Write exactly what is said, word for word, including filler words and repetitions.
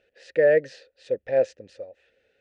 Skaggs surpassed himself.